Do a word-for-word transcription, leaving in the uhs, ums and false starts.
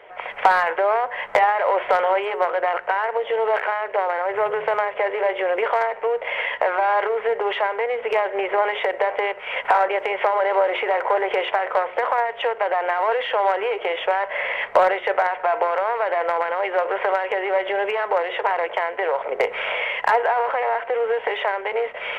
فردا در استان‌های واقع در غرب و جنوب غرب دامنه‌های زاگرس مرکزی و جنوبی خواهد بود و روز دوشنبه نیز دیگر از میزان شدت فعالیت این سامانه بارشی در کل کشور کاسته خواهد شد و در نوار شمالی کشور بارش برف و باران و در دامنه‌های زاگرس مرکزی و جنوبی هم بارش پراکنده رخ میده. از اواخر وقت روز سه‌شنبه نیز